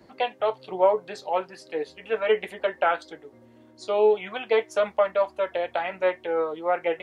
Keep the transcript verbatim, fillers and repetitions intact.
you can talk throughout this all this test. It is a very difficult task to do. So you will get some point of the time that uh, you are getting